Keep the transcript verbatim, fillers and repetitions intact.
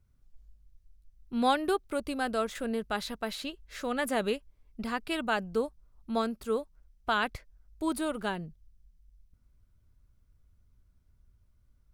মণ্ডপ প্রতিমা দর্শনের পাশাপাশি শোনা যাবে ঢাকের বাদ্য, মন্ত্র, পাঠ, পুজোর গান।